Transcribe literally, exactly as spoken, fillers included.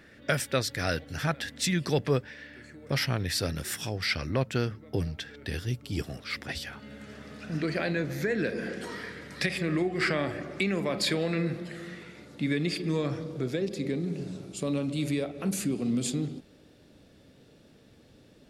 öfters gehalten hat. Zielgruppe wahrscheinlich seine Frau Charlotte und der Regierungssprecher. Und durch eine Welle technologischer Innovationen, die wir nicht nur bewältigen, sondern die wir anführen müssen,